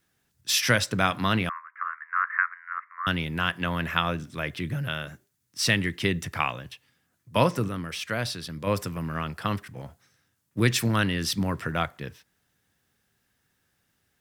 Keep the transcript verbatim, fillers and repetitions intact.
stressed about money all the time and not having enough money and not knowing how like you're going to send your kid to college. Both of them are stresses and both of them are uncomfortable. Which one is more productive?